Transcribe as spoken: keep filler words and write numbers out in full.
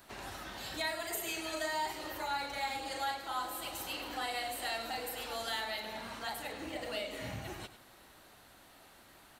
Yeah, I want to see you all there on Friday. You're like our sixteenth player, so hope to see you all there, and let's hope we get the win.